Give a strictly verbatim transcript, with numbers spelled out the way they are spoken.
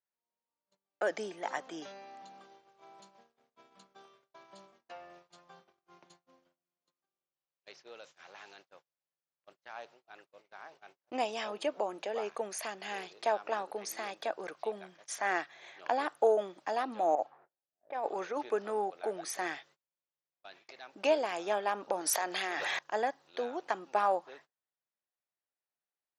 Ở đi là ở đi. Ngày xưa là cả làng ăn trộm. Con trai cũng ăn, con gái cũng ăn. Ngày giàu chấp bồn trở lấy cùng sàn hà, chào cào cùng xa chào ur cùng xa, ala ôn, ala mộ, chào uru bonu cùng xa. Ghé lại giao lâm bồn sàn hà, ala tú tầm bao,